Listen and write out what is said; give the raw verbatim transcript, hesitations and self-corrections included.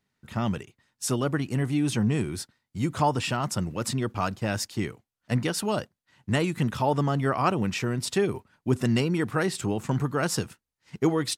Comedy, celebrity interviews, or news, you call the shots on what's in your podcast queue. And guess what? Now you can call them on your auto insurance too with the Name Your Price tool from Progressive. It works